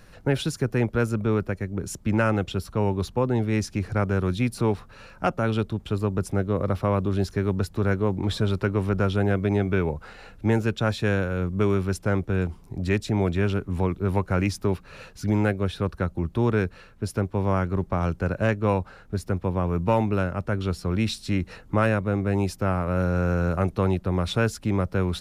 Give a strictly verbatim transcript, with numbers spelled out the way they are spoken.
No i wszystkie te imprezy były tak jakby spinane przez Koło Gospodyń Wiejskich, Radę Rodziców, a także tu przez obecnego Rafała Durzyńskiego, bez którego myślę, że tego wydarzenia by nie było. W międzyczasie były występy dzieci, młodzieży, wokalistów z Gminnego Ośrodka Kultury, występowała grupa Alter Ego, występowały Bąble, a także soliści, Maja Bębenista, e, Antoni Tomaszewski, Mateusz